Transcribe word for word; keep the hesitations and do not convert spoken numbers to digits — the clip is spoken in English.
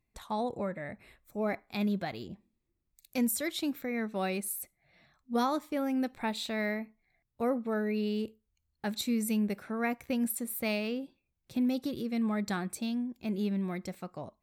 tall order for anybody. In searching for your voice, while feeling the pressure or worry of choosing the correct things to say, can make it even more daunting and even more difficult.